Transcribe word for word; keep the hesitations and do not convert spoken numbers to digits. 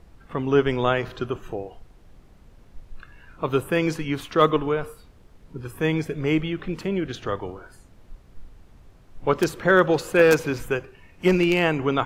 from living life to the full. Of the things that you've struggled with, with the things that maybe you continue to struggle with. What this parable says is that in the end, when the